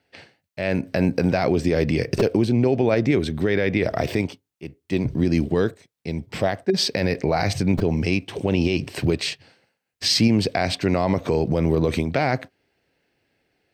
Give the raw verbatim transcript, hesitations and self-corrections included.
And, and, and that was the idea. It was a noble idea. It was a great idea. I think it didn't really work in practice, and it lasted until May twenty-eighth, which seems astronomical when we're looking back.